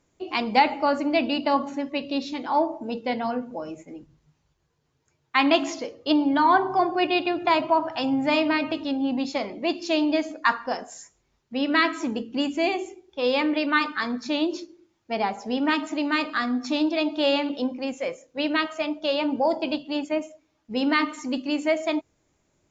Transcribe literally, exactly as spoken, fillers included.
and that causing the detoxification of methanol poisoning. And next, in non-competitive type of enzymatic inhibition, which changes occurs? Vmax decreases, Km remain unchanged, whereas Vmax remain unchanged and Km increases. Vmax and Km both decreases, Vmax decreases and